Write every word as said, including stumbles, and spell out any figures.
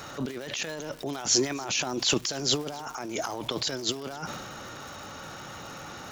Dobrý večer, u nás nemá šancu cenzúra ani autocenzúra.